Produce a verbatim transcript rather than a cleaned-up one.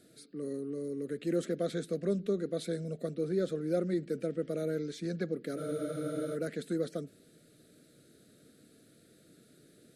Lo, lo, lo que quiero es que pase esto pronto, que pase en unos cuantos días, olvidarme e intentar preparar el siguiente, porque ahora la verdad es que estoy bastante...